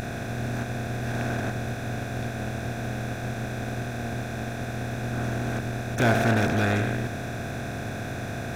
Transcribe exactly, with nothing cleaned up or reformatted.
Definitely.